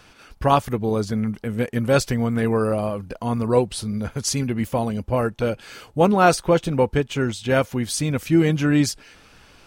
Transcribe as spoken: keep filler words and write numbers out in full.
profitable as in investing when they were uh, on the ropes and it seemed to be falling apart. Uh, one last question about pitchers, Jeff. We've seen a few injuries.